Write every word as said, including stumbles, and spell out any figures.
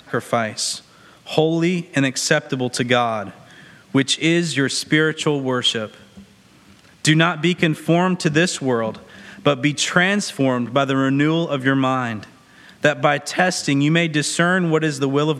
sacrifice, holy and acceptable to God, which is your spiritual worship. Do not be conformed to this world, but be transformed by the renewal of your mind, that by testing you may discern what is the will of